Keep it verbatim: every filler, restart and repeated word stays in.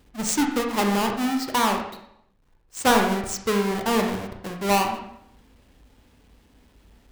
the secret had not oozed out, silence being an element of law.